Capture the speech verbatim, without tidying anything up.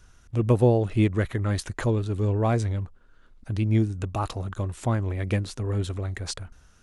But above all, he had recognised the colours of Earl Risingham, and he knew that the battle had gone finally against the Rose of Lancaster.